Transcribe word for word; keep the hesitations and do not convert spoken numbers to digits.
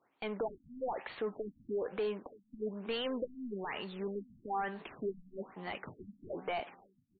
And then what sort of food they, they name them like unicorn, tigers, and like things like that.